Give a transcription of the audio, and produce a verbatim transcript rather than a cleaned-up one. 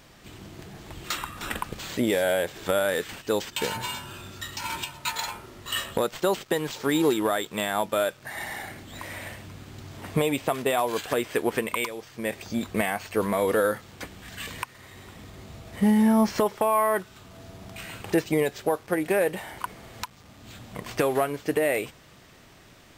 Yeah, if uh, it still spins. Well, it still spins freely right now, but maybe someday I'll replace it with an A O Smith Heatmaster motor. Well, so far, this unit's worked pretty good. It still runs today.